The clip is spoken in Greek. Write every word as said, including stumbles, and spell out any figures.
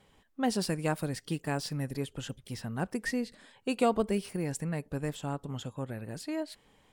μέσα σε διάφορες κίκας, συνεδρίες προσωπικής ανάπτυξης ή και όποτε έχει χρειαστεί να εκπαιδεύσω άτομο σε χώρο εργασίας,